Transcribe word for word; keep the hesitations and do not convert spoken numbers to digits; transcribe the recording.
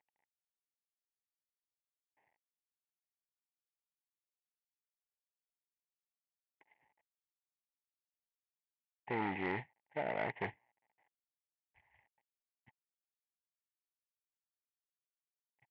Entendi. Caraca.